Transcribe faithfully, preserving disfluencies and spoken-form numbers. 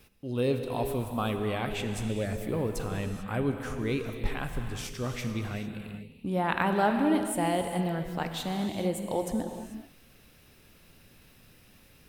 lived off of my reactions and the way I feel all the time, I would create a path of destruction behind me. Yeah, I loved when it said in the reflection, it is ultimate.